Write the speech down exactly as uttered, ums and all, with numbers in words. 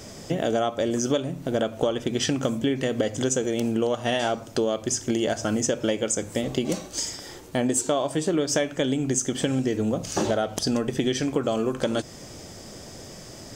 अगर आप एलिजिबल हैं, अगर आप क्वालिफिकेशन कंप्लीट है, बैचलर्स अगर इन लॉ है आप, तो आप इसके लिए आसानी से अप्लाई कर सकते हैं, ठीक है। एंड इसका ऑफिशियल वेबसाइट का लिंक डिस्क्रिप्शन में दे दूंगा, अगर आप इस नोटिफिकेशन को डाउनलोड करना